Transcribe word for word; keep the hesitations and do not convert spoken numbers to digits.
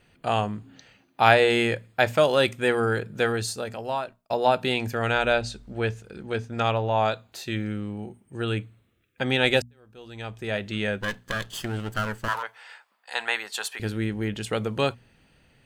Um, I I felt like there were there was like a lot a lot being thrown at us with with not a lot to really. I mean, I guess they were building up the idea that, that she was without her father, and maybe it's just because we we just read the book.